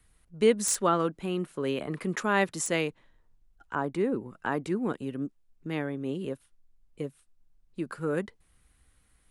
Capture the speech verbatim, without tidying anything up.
Bibbs swallowed painfully and contrived to say, I do. I do want you to marry me if, if you could.